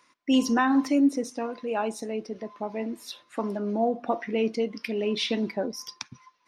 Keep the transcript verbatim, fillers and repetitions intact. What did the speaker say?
These mountains historically isolated the province from the more populated Galician coast.